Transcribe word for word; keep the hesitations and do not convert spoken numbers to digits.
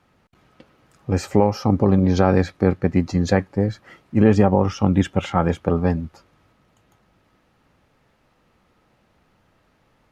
Les flors són pol·linitzades per petits insectes i les llavors són dispersades pel vent.